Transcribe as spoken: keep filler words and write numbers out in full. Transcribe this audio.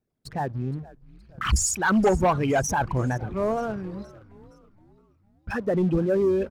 کردیم اصلا با واقعیت سرکار نداریم. بعد در این دنیای